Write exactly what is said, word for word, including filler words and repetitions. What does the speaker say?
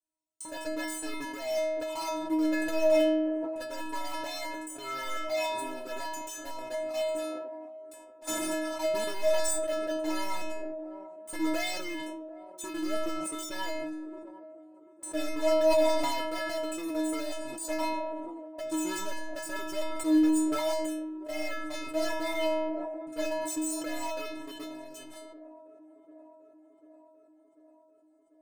That's the best for the, uh, the hot room in the panel, and then ground iron for uh, the electric trim and whatnot. I need a lot of the ground from the battery to the engine for starting, and right now I don't have a cable for that, and so I'm just using it, a set of jumping cables, black, and on the ground wire, and then it's just uh, overheating the engine.